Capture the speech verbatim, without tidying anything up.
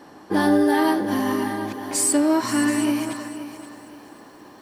La la la, so high.